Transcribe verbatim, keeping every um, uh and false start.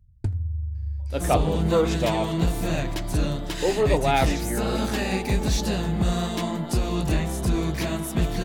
A couple. First off, over the last year,